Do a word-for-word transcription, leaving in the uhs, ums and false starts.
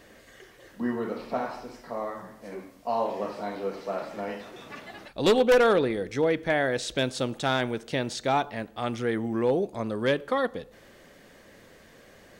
We were the fastest car in all of Los Angeles last night. A little bit earlier, Joy Paris spent some time with Ken Scott and Andre Rouleau on the red carpet.